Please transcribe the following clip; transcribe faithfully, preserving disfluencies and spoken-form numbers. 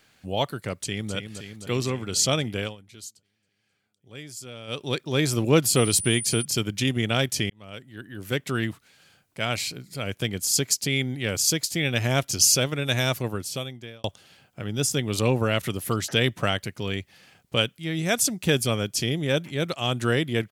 Walker Cup team that, team that goes over to Sunningdale and just lays uh, lays the wood, so to speak, to, to the G B and I team. Uh, your your victory, gosh, I think it's sixteen, yeah, sixteen and a half to seven and a half over at Sunningdale. I mean, this thing was over after the first day practically. But you know, you had some kids on that team. You had you had Andre, you had